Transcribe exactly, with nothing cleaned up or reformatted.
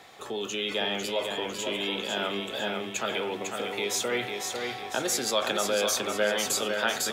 Call of Duty games, love Call of Duty, um, and I'm trying to get all of them for the P S three. And this is like another sort of variant sort of pack.